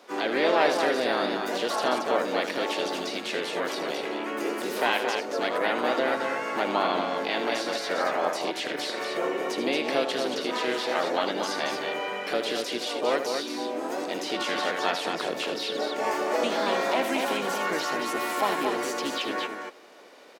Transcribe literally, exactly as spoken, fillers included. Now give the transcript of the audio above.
I realized early on just how important my coaches and teachers were to me. In fact, my grandmother, my mom, and my sister are all teachers. To me, coaches and teachers are one and the same. Coaches teach sports, and teachers are classroom coaches. Behind every famous person is a fabulous teacher.